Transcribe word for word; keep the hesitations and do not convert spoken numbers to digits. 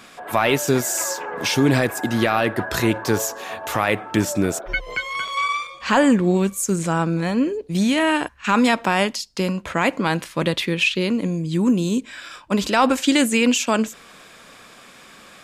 weißes, Schönheitsideal geprägtes Pride-Business. Hallo zusammen. Wir haben ja bald den Pride Month vor der Tür stehen im Juni und ich glaube, viele sehen schon